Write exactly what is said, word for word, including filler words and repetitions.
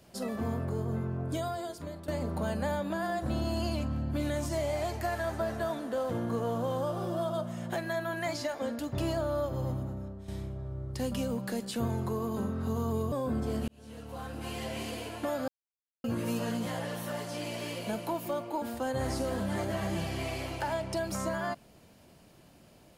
Zogo, nyoyo zimetwekwa na amani, minazeeka na bado mdogo, ananonesha matukio, tageuka chongo. Na kufa kufa na zona, hata msa